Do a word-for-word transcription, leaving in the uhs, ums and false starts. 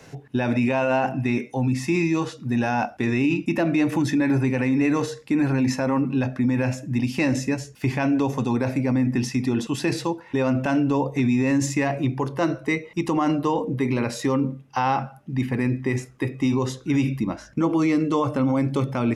la Brigada de Homicidios de la P D I y también funcionarios de Carabineros, quienes realizaron las primeras diligencias, fijando fotográficamente el sitio del suceso, levantando evidencia importante y tomando declaración a diferentes testigos y víctimas, no pudiendo hasta el momento establecer